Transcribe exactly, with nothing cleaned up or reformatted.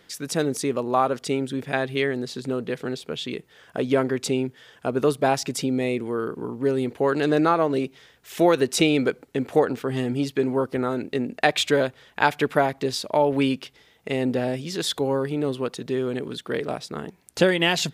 It's the tendency of a lot of teams we've had here, and this is no different, especially a younger team. Uh, but those baskets he made were, were really important. And then not only for the team, but important for him. He's been working on in extra after practice all week, and uh, he's a scorer. He knows what to do, and it was great last night. Terry Nash,